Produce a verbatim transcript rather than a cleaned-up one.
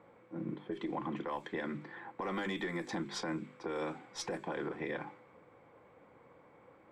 and fifty-one hundred R P M, but I'm only doing a ten percent uh, step over here.